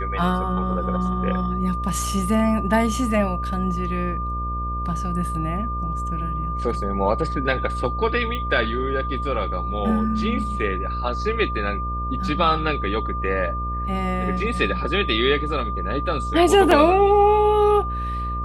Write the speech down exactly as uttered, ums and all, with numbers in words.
有名ですよ、ポートダグラスって。ああ、やっぱ自然、大自然を感じる場所ですね、オーストラリア。そうですね、もう私なんかそこで見た夕焼け空がもう人生で初めてなんか一番なんか良くて、なんか人生で初めて夕焼け空見て泣いたんですよ。泣いちゃった。おー。